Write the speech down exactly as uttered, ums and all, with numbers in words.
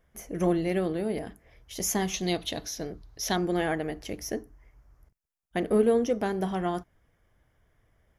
rolleri oluyor ya. İşte sen şunu yapacaksın, sen buna yardım edeceksin. Hani öyle olunca ben daha rahat